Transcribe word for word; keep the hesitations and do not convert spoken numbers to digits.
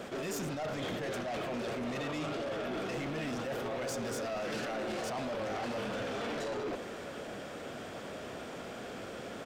This is nothing compared to back home. The humidity, the humidity is definitely worse than this uh, dry heat. So I'm loving it. I'm loving it.